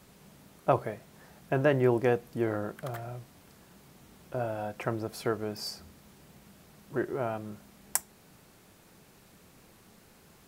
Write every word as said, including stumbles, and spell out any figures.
Okay, and then you'll get your uh, uh, terms of service um,